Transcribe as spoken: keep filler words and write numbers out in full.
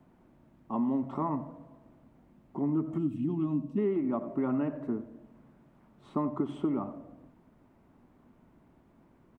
en montrant qu'on ne peut violenter la planète sans que cela